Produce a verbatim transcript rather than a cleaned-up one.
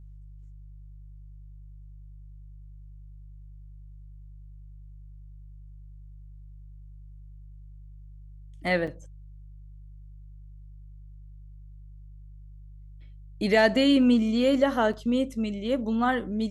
Evet. İrade-i milliye ile hakimiyet milliye, bunlar